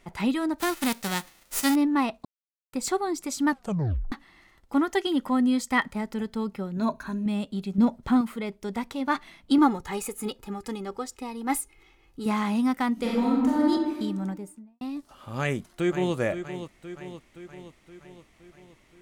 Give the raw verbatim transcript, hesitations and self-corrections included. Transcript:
大量のパンフレットは数年前で処分してしまったの。この時に購入したテアトル東京の感銘入りのパンフレットだけは今も大切に手元に残してあります。いやー、映画館って本当にいいものですね。はい、ということで、はい